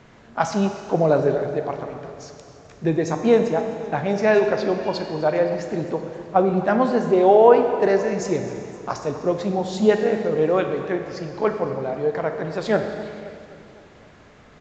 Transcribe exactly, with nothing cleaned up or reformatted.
así como las de las departamentales. Desde Sapiencia, la Agencia de Educación Postsecundaria del Distrito, habilitamos desde hoy, tres de diciembre, hasta el próximo siete de febrero del dos mil veinticinco, el formulario de caracterización.